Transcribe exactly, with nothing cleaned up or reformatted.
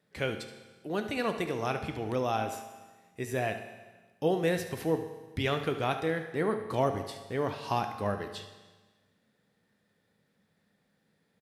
Coach, one thing I don't think a lot of people realize is that Ole Miss, before Bianco got there, they were garbage. They were hot garbage.